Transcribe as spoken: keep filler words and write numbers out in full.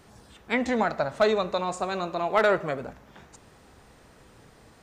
Entry ಮಾಡ್ತಾರೆ, five ಅಂತನೋ seven ಅಂತನೋ what ever it may be that.